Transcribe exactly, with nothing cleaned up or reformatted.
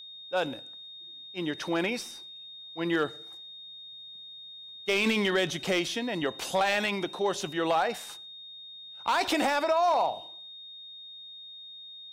doesn't it? In your twenties, when you're gaining your education and you're planning the course of your life, I can have it all.